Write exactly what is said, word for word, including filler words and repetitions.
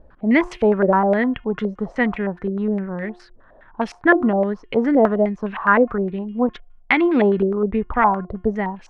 In this favored island, which is the center of the universe, a snub nose is an evidence of high breeding which any lady would be proud to possess.